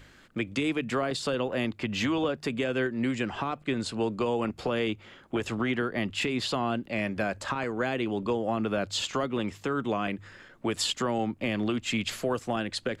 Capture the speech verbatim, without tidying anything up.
McDavid, Draisaitl, and Caggiula together. Nugent Hopkins will go and play with Reeder and Chiasson, and uh, Ty Rattie will go onto that struggling third line with Strome and Lucic. Fourth line expected